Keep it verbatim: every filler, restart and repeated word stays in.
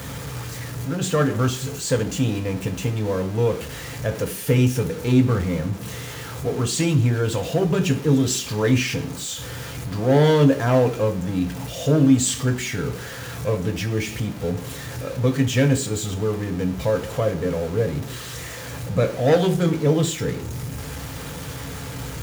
We're going to start at verse seventeen and continue our look at the faith of Abraham. What we're seeing here is a whole bunch of illustrations drawn out of the Holy Scripture of the Jewish people. Uh, Book of Genesis is where we've been parked quite a bit already. But all of them illustrate